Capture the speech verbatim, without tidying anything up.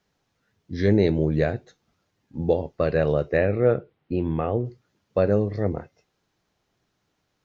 Gener mullat, bo per a la terra i mal per al ramat.